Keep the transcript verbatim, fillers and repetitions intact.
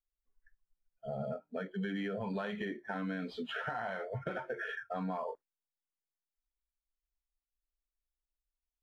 Uh, like the video, like it, comment, subscribe. I'm out.